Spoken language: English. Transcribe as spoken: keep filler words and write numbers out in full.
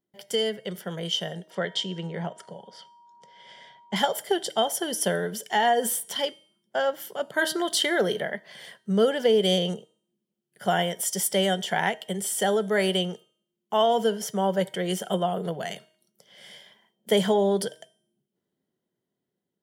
effective information for achieving your health goals. A health coach also serves as type of a personal cheerleader, motivating clients to stay on track and celebrating all the small victories along the way. They hold